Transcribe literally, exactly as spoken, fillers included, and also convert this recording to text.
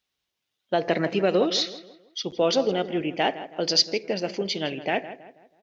L'alternativa dos suposa donar prioritat als aspectes de funcionalitat